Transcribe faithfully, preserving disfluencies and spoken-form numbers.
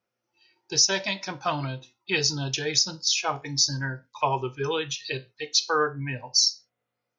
The second component is an adjacent shopping centre called the Village at Vicksburg Mills.